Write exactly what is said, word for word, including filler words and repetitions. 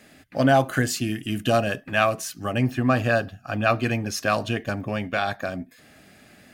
Well, now, Chris, you, you've done it. Now it's running through my head. I'm now getting nostalgic. I'm going back. I'm